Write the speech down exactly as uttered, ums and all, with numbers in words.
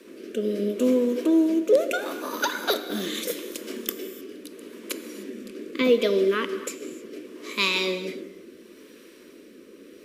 I do not have